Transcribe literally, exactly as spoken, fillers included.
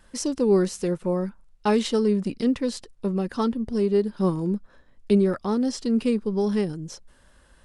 of the worst, therefore, I shall leave the interest of my contemplated home in your honest and capable hands.